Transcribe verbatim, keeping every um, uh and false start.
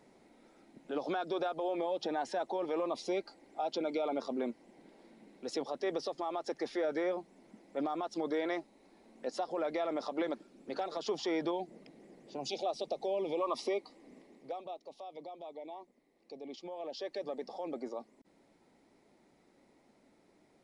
ללוחמי הגדוד היה ברור מאוד שנעשה הכל ולא נפסיק עד שנגיע למחבלים. לשמחתי, בסוף מאמץ התקפי אדיר, במאמץ מודיעיני, הצלחנו להגיע למחבלים. מכאן חשוב שידעו שנמשיך לעשות הכל ולא נפסיק, גם בהתקפה וגם בהגנה, כדי לשמור על השקט והביטחון בגזרה.